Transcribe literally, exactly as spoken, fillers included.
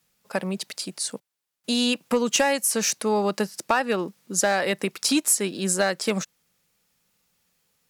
кормить птицу. И получается, что вот этот Павел за этой птицей и за тем,